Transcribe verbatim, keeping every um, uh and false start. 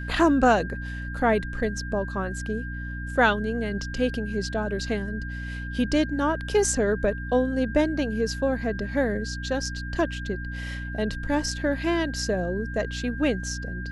"Kambug!" cried Prince Bolkonsky, frowning and taking his daughter's hand. He did not kiss her, but only bending his forehead to hers, just touched it, and pressed her hand so that she winced and